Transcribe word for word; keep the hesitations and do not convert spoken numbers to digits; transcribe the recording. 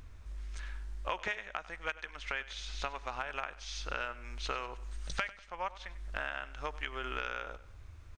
Okay, I think that demonstrates some of the highlights. Um, so thanks for watching, and hope you will uh,